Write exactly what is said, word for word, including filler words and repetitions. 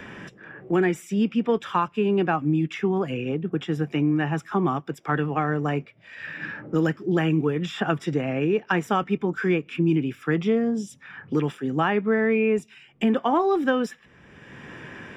When I see people talking about mutual aid, which is a thing that has come up, it's part of our like the like language of today. I saw people create community fridges, little free libraries, and all of those